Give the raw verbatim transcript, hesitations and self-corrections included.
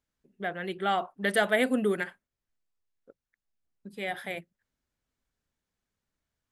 แบบนั้นอีกรอบเดี๋ยวจะเอาไปให้คุณดูนะโอเคโอเค